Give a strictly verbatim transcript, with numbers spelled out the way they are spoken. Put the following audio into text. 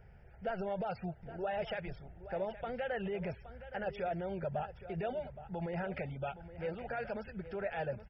za zama ba su ruwa ya shafe su. Kamar bangaren Lagos ana cewa nan gaba idan ba mu yi hankali ba, yanzu kaga kamar su Victoria Island